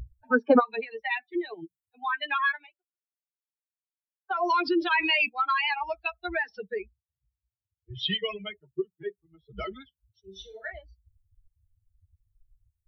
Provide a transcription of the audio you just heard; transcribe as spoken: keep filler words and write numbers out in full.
just came over here this afternoon and wanted to know how to make it. So long since I made one, I had to look up the recipe. Is she going to make a fruit cake for Mister Douglas? She sure is.